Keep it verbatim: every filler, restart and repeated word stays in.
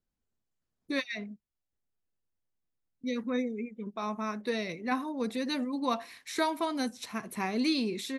对。也会有一种爆发，对。然后我觉得，如果双方的财财力是